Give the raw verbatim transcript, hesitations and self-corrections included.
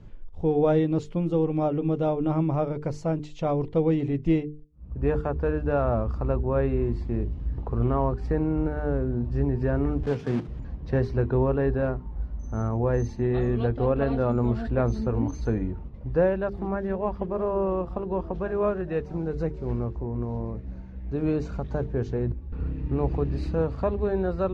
خو وایي نه ستونزه ور معلومه ده او نه هم هغه کسان چې چا ورته ویلي دي. دې خاطر د خلک وایي چې کرونا واکسین ځینې زیانونه پېښوي چې هسې لګولی ده، وایي چې لګولی ده او له مشکلاتو سره مخ شوي یو. دا علت خو ما د هغو خبرو خلکو خبرې واورېدې چې موږ ځکه ونه کړو، نو د ویروس خطر پېښوي. نو خو د خلکو نظر